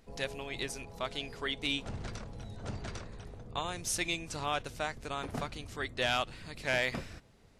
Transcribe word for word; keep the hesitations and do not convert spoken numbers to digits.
definitely isn't fucking creepy. I'm singing to hide the fact that I'm fucking freaked out. Okay.